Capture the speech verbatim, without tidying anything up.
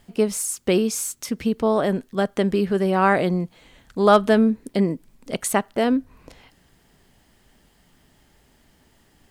give space to people and let them be who they are and love them and accept them.